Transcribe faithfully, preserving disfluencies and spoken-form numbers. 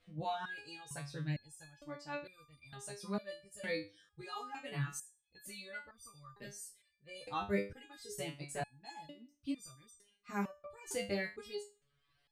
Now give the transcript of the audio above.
why anal sex for men is so much more taboo than anal sex for women, considering we all have an ass. It's a universal orifice. They operate pretty much the same, except men, penis owners, have a prostate there, which means